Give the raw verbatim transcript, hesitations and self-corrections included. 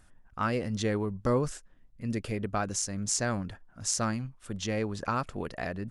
I and J were both indicated by the same sound. A sign for J was afterward added.